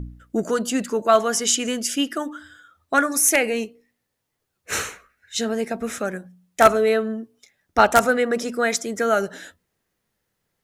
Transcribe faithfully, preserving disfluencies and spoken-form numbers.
o conteúdo com o qual vocês se identificam ou não me seguem. Já mandei cá para fora. Estava mesmo... Pá, estava mesmo aqui com esta entalada.